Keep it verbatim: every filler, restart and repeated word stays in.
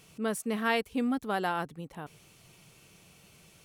مس نہایت ہمت والا آدمی تھا ۔